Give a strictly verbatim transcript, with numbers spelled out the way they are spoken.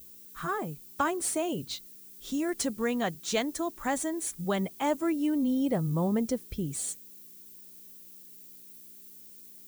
Hi, I'm Sage, here to bring a gentle presence whenever you need a moment of peace.